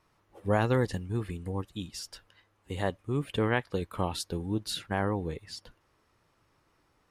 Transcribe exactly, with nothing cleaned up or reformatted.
Rather than moving northeast, they had moved directly across the wood's narrow waist.